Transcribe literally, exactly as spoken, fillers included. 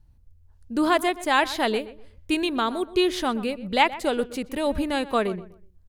দুহাজার চার সালে তিনি মামুট্টির সঙ্গে ব্ল্যাক চলচ্চিত্রে অভিনয় করেন।